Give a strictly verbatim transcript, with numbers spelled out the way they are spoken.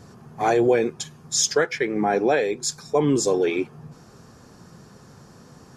I went, stretching my legs clumsily.